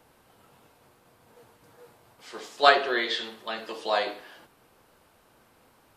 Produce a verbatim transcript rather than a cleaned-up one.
for flight duration, length of flight,